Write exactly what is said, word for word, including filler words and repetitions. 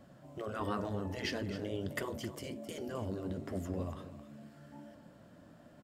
Nous leur avons déjà donné une quantité énorme de pouvoir.